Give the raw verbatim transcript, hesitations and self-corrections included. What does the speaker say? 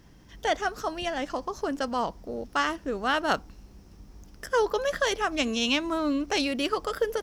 แต่ถ้าเขามีอะไรเขาก็ควรจะบอกกูป่ะหรือว่าแบบเขาก็ไม่เคยทำอย่างนี้ไงมึงแต่อยู่ดีเขาก็ขึ้นส